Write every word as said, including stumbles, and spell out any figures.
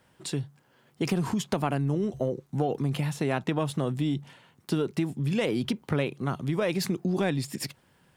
til. Jeg kan da huske, der var der nogle år, hvor min kæreste og jeg, det var sådan noget, vi, du ved, det, vi lagde ikke planer. Vi var ikke sådan urealistiske.